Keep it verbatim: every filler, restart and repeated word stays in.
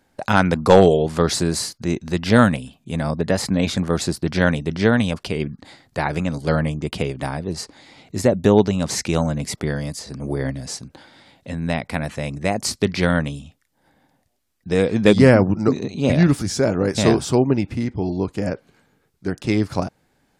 on the goal versus the, the journey, you know, the destination versus the journey. The journey of cave diving and learning to cave dive is is that building of skill and experience and awareness and, and that kind of thing. That's the journey. The, the yeah, no, yeah, beautifully said, right? Yeah. So so many people look at their cave class